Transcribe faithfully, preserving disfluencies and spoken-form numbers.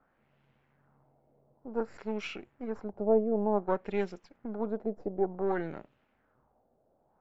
Да слушай, если твою ногу отрезать, будет ли тебе больно?